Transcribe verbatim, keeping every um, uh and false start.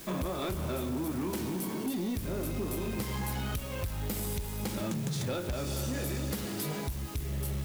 사랑으로 이라도 남자답게